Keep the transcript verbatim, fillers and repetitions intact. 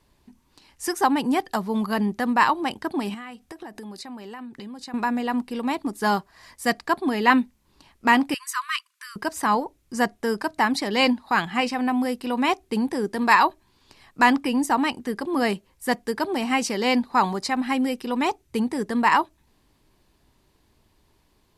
Sức gió mạnh nhất ở vùng gần tâm bão mạnh cấp mười hai, tức là từ một trăm mười lăm đến một trăm ba mươi lăm ki lô mét một giờ, giật cấp mười lăm. Bán kính gió mạnh từ cấp sáu, giật từ cấp tám trở lên khoảng hai trăm năm mươi ki lô mét tính từ tâm bão. Bán kính gió mạnh từ cấp mười, giật từ cấp mười hai trở lên khoảng một trăm hai mươi ki lô mét tính từ tâm bão.